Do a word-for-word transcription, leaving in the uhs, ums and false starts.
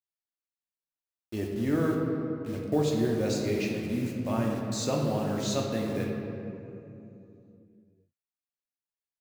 If you're, in the course of your investigation, if you find someone or something that